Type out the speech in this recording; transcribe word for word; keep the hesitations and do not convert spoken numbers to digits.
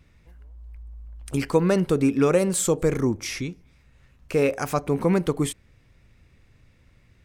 il commento di Lorenzo Perrucci, che ha fatto un commento qui